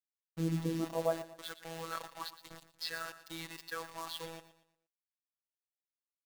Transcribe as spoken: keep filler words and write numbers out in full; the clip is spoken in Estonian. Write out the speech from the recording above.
Avalikkuse poole omast initsiatiivist ja oma soo